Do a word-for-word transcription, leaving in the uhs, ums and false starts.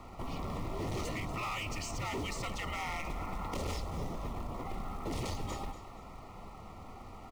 Must be blind to stand with such a man.